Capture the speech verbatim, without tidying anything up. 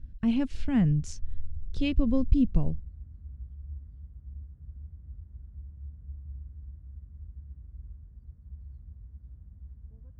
I have friends, capable people.